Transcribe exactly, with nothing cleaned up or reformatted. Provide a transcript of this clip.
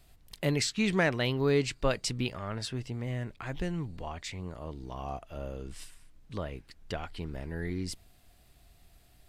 And excuse my language, but to be honest with you, man, I've been watching a lot of, like, documentaries